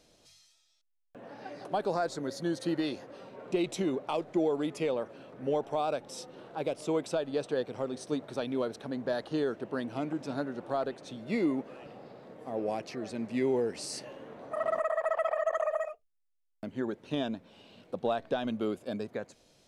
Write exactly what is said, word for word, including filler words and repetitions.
Michael Hodgson with Snooze T V. Day two, outdoor retailer, more products. I got so excited yesterday I could hardly sleep because I knew I was coming back here to bring hundreds and hundreds of products to you, our watchers and viewers. I'm here with Penn, the Black Diamond booth, and they've got